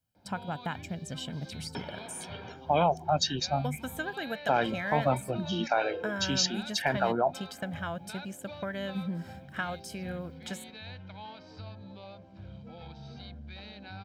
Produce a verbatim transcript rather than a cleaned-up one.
talk about that transition with your students. 海學下刺身， well, specifically with the 但係部分本意大利會支持青豆蓉。Teach them how to be supportive, mm-hmm. how to just